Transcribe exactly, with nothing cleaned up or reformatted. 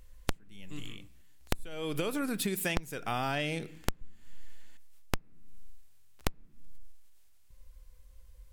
for D and D. Mm-hmm. So those are the two things that I